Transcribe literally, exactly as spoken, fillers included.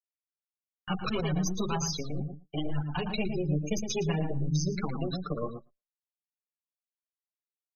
Après la restauration, elle a accueilli le festival de musique en hardcore.